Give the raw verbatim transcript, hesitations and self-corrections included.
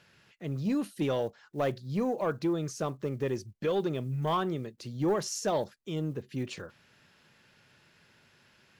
and you feel like you are doing something that is building a monument to yourself in the future.